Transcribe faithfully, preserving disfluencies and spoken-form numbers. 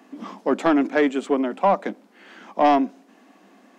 or turning pages when they're talking. Um,